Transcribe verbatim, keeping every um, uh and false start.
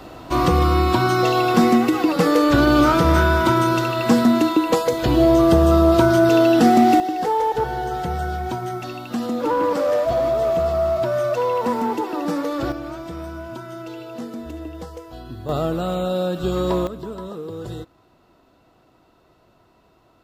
बाळा जो